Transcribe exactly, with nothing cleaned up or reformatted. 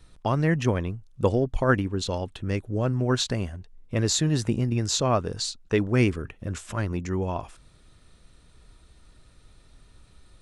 On their joining, the whole party resolved to make one more stand, and as soon as the Indians saw this, they wavered and finally drew off.